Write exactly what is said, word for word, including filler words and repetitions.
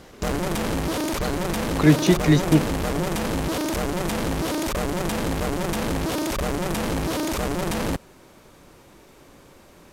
Включить лесник.